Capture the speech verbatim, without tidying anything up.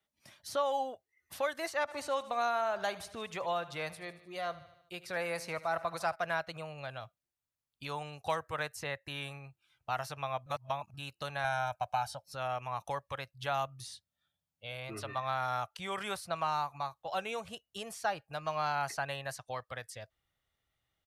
So, for this episode, mga live studio audience, we, we have X Reyes here para pag-usapan natin yung ano, yung corporate setting para sa mga bang dito na papasok sa mga corporate jobs and mm-hmm. sa mga curious na mga, mga kung ano yung insight ng mga sanay na sa corporate set.